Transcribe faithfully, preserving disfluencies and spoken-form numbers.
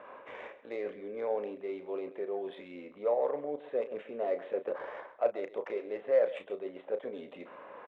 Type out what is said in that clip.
le riunioni dei volenterosi di Hormuz. Infine Hegseth ha detto che l'esercito degli Stati Uniti